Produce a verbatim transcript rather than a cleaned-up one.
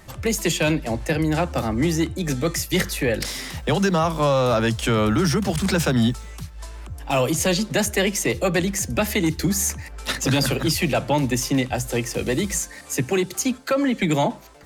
PlayStation et on terminera par un musée Xbox virtuel. Et on démarre euh, avec euh, le jeu pour toute la famille. Alors, il s'agit d'Astérix et Obélix Baffez-les tous. C'est bien sûr issu de la bande dessinée Astérix et Obélix. C'est pour les petits comme les plus grands.